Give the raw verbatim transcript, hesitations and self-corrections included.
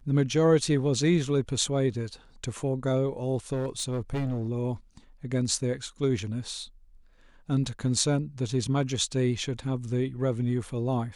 The majority was easily persuaded to forego all thoughts of a penal law against the exclusionists, and to consent that His Majesty should have the revenue for life.